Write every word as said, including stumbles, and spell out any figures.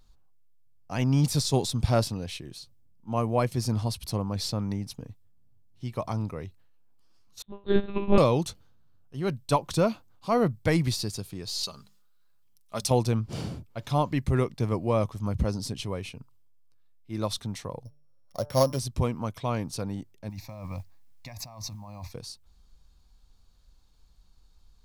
I need to sort some personal issues. My wife is in hospital and my son needs me. He got angry. In the world, are you a doctor? Hire a babysitter for your son. I told him, I can't be productive at work with my present situation. He lost control. I can't disappoint my clients any, any further. Get out of my office.